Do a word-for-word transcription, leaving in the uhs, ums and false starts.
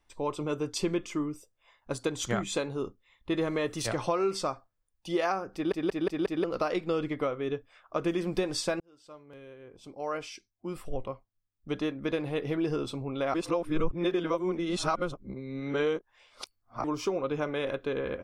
kort, som hedder The Timid Truth. Altså den sky ja. sandhed. Det er det her med, at de skal ja. holde sig. De er, det er, det er, det er, det er, og der er ikke noget, de kan gøre ved det. Og det er ligesom den sandhed, som, øh, som Orash udfordrer ved den, ved den hemmelighed, som hun lærer. Hvis lov, vi du, nette lever ud i samme med evolution, og det her med, at, øh,